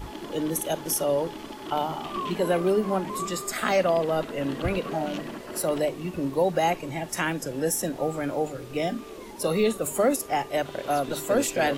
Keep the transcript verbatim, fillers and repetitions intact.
in this episode uh, because I really wanted to just tie it all up and bring it home so that you can go back and have time to listen over and over again. So here's the first uh, uh, the first strategy.